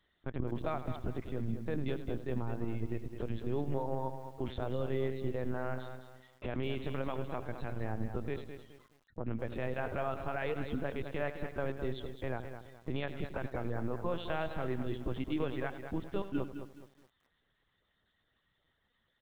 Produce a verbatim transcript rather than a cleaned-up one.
Lo que me gustaba es protección de incendios, el tema de detectores de humo, pulsadores, sirenas, que a mí siempre me ha gustado cacharrear. Entonces, cuando empecé a ir a trabajar ahí, resulta que es que era exactamente eso. Era, tenías que estar cambiando cosas, abriendo dispositivos, y era justo lo